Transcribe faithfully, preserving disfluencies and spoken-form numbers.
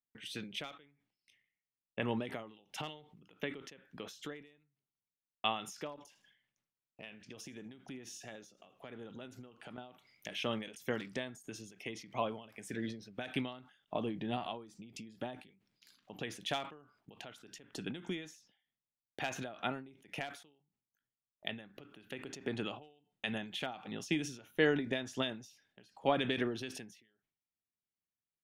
interested in chopping. Then we'll make our little tunnel with the phaco tip, go straight in on sculpt, and you'll see the nucleus has uh, quite a bit of lens milk come out, that's showing that it's fairly dense. This is a case you probably want to consider using some vacuum on, although you do not always need to use vacuum. We'll place the chopper, we'll touch the tip to the nucleus, pass it out underneath the capsule, and then put the phaco tip into the hole, and then chop. And you'll see this is a fairly dense lens. There's quite a bit of resistance here.